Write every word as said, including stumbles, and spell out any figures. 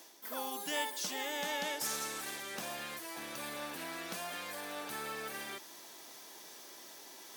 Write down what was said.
Codeces.